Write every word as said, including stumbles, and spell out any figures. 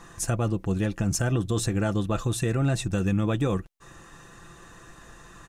Sábado podría alcanzar los doce grados bajo cero en la ciudad de Nueva York.